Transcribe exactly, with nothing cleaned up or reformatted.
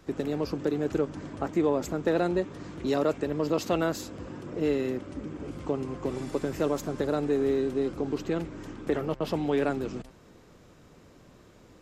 Teníamos un perímetro activo bastante grande y ahora tenemos dos zonas eh, con, con un potencial bastante grande de, de combustión, pero no, no son muy grandes.